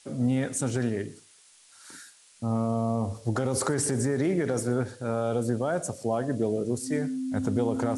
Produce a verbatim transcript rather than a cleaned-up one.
не сожалеет. В городской среде Риги развиваются флаги Белоруссии. Это бело-красный